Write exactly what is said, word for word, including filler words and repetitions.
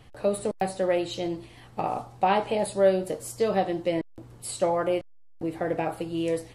coastal restoration, uh, bypass roads that still haven't been started, we've heard about for years.